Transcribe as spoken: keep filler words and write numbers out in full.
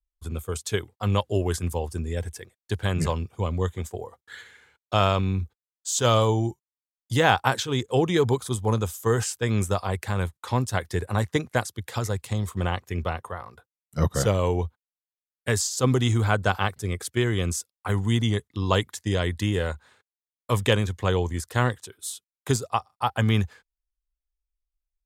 in the first two. I'm not always involved in the editing. Depends yeah. on who I'm working for. Um, so yeah, actually audiobooks was one of the first things that I kind of contacted. And I think that's because I came from an acting background. Okay. So as somebody who had that acting experience, I really liked the idea of getting to play all these characters. Because I, I mean,